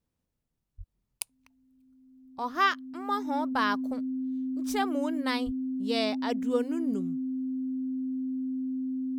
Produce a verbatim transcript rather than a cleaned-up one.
Ɔha mmɔho baako nkyɛmu nnan yɛ aduonu num.